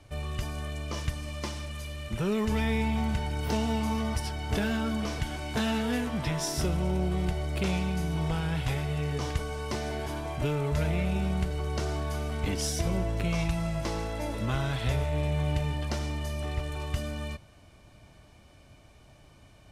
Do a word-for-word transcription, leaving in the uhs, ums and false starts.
The rain falls down and is soaking my head. The rain is soaking my head.